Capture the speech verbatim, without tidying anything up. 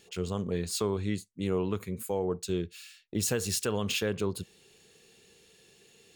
aren't we? So he's, you know, looking forward to, he says he's still on schedule to